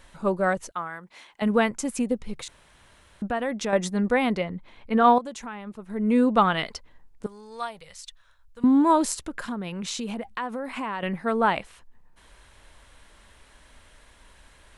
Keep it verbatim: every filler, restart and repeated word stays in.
Hogarth's arm and went to see the picture. Better judge than Brandon, in all the triumph of her new bonnet, the lightest, the most becoming she had ever had in her life.